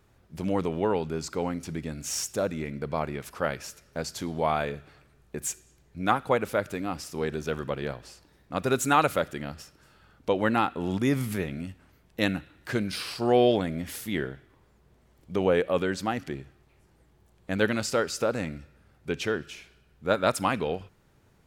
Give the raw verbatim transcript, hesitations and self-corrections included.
the more the world is going to begin studying the body of Christ as to why it's not quite affecting us the way it is everybody else. Not that it's not affecting us, but we're not living in controlling fear the way others might be. And they're going to start studying the church. That, that's my goal.